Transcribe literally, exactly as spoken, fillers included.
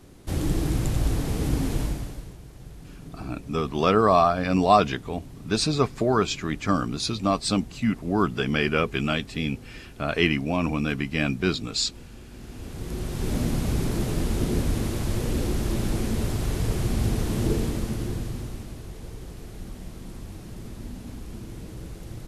Uh, the letter I in logical. This is a forestry term. This is not some cute word they made up in nineteen eighty-one when they began business.